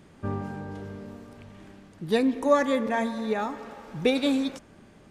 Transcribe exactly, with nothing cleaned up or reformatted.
Gencore Nahia, Benehit